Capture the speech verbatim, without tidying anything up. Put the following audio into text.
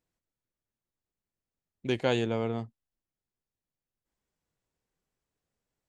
De calle, la verdad.